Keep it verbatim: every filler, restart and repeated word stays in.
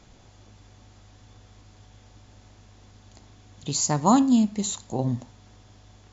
рисование песком